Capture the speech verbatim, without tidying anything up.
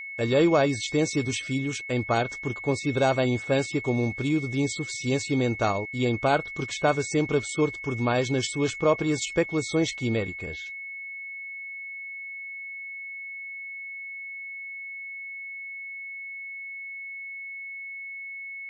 alheio à existência dos filhos, em parte porque considerava a infância como um período de insuficiência mental, e em parte porque estava sempre absorto por demais nas suas próprias especulações quiméricas.